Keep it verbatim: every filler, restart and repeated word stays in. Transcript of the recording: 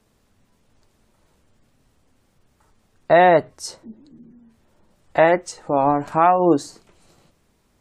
H. H for house.